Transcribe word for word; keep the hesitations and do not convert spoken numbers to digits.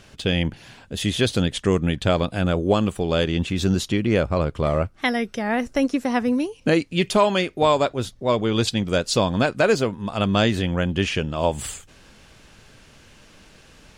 team. She's just an extraordinary talent and a wonderful lady, and she's in the studio. Hello, Clara. Hello, Gareth. Thank you for having me. Now, you told me while that was while we were listening to that song, and that, that is a, an amazing rendition of